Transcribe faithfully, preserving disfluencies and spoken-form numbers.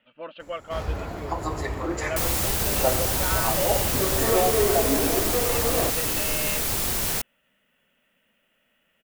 Forse qualcosa di più. Era venuto